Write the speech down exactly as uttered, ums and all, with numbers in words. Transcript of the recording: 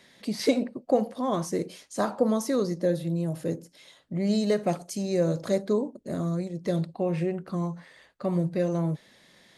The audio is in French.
qui qui comprend. C'est ça a commencé aux États-Unis, en fait. Lui, il est parti, heu, très tôt, heu, il était encore jeune quand quand mon père l'a